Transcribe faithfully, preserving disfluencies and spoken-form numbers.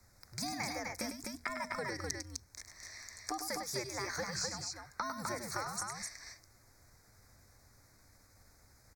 bien adapté à la colonie. Pour ce qui est de la religion en Nouvelle-France,